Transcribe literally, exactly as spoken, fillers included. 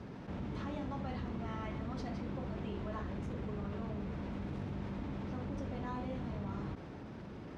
ถ้ายังต้องไปทำงานยังต้องใช้ชีวิตปกติเวลาที่สุดคุณน้อยลงแล้วกูจะไปได้ได้ยังไงวะ